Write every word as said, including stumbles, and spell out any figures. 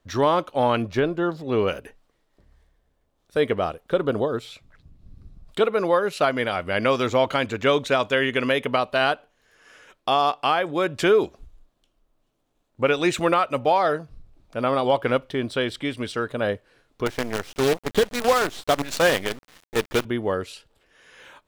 drunk on gender fluid. Think about it. Could have been worse. Could have been worse. I mean, I, I know there's all kinds of jokes out there you're going to make about that. Uh, I would too. But at least we're not in a bar, and I'm not walking up to you and say, excuse me, sir, can I push in your stool? It could be worse. I'm just saying it. It could be worse.